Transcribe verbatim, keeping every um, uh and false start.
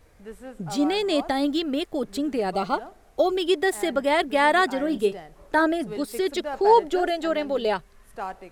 जि'नें नेताएं गी में कोचिंग देआ दा हा, ओह् मिगी दस्से बगैर गैर हाजर होई गे तां में गुस्से च खूब जोरें जोरें बोल्लेआ।